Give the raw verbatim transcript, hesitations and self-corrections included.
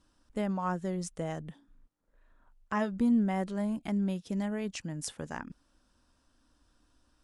Their mother is dead. I've been meddling and making arrangements for them.